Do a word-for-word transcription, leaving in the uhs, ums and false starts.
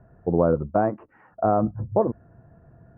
all the way to the bank. Um, bottom